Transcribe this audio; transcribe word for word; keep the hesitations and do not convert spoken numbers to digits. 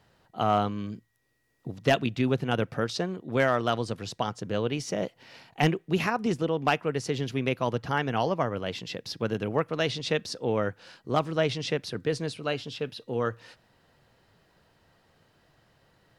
um, that we do with another person, where our levels of responsibility sit. And we have these little micro decisions we make all the time in all of our relationships, whether they're work relationships or love relationships or business relationships or